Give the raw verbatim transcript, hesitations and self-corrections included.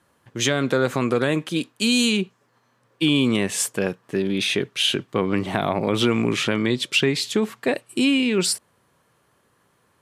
Wziąłem telefon do ręki i i niestety mi się przypomniało, że muszę mieć przejściówkę i już